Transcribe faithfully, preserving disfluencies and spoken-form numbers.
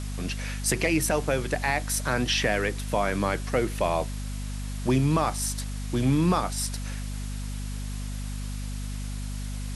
So get yourself over to X and share it via my profile. We must, we must